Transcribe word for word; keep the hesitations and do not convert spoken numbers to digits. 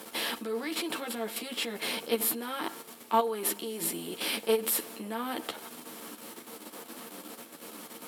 But reaching towards our future, it's not always easy. It's not